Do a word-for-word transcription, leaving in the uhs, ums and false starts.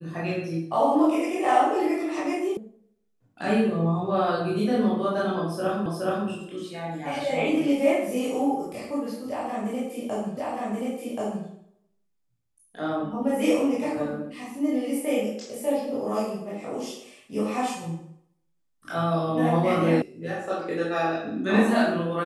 الحاجات دي. اه هما كده كده هما اللي بياكلوا الحاجات دي. ايوه، ما هو جديد الموضوع ده، انا ما بصراحه بصراحه ما شفتوش يعني احنا العيد علشان. اللي فات زهقوا، كحك والبسكوت قاعده عندنا كتير قوي، قاعده عندنا كتير قوي. اه. هما زهقوا من الكحك اه. والبسكوت، حاسين ان لسه يج- لسه رايحين قريب، ما لحقوش يوحشهم. اه. آه، ما احنا هو احنا بي- بيحصل كده فعلا، اه بنزهق من